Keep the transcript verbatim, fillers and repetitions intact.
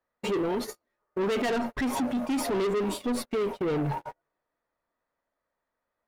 violence aurait alors précipité son évolution spirituelle.